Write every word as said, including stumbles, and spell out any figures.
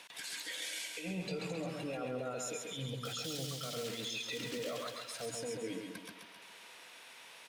Энэ төрхөн отны амнаас ийм гашуун гарна гэж тэрбээ огт сонсонгүй.